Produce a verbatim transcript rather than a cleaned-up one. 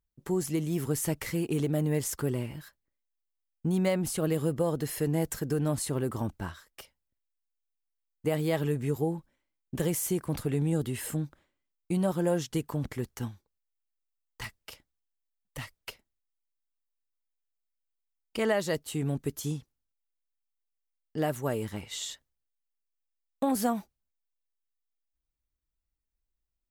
pose les livres sacrés et les manuels scolaires, ni même sur les rebords de fenêtres donnant sur le grand parc. Derrière le bureau, dressée contre le mur du fond, une horloge décompte le temps. Tac, tac. « Quel âge as-tu, mon petit ?» La voix est rêche. « Onze ans. »